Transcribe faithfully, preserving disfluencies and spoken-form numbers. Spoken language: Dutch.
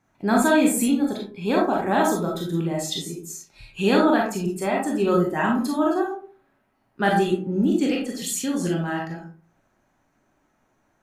En dan zal je zien dat er heel wat ruis op dat to-do-lijstje zit. Heel wat activiteiten die wel gedaan moeten worden, maar die niet direct het verschil zullen maken.